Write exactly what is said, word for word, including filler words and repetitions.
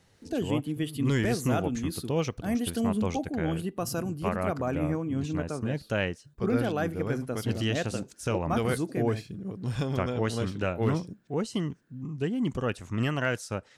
Muita gente investindo ну, pesado весну, nisso, тоже, ainda estamos um pouco longe de passar um dia de trabalho em reuniões no metaverso. Durante a live de apresentação da Meta, o Марк Зукерберг... Так, осень, да. Ну, осень, да я не против. Мне нравится